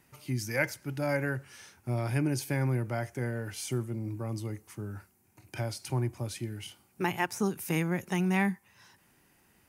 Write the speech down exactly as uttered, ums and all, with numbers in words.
He's the expediter. Uh, him and his family are back there serving Brunswick for past twenty plus years. My absolute favorite thing there,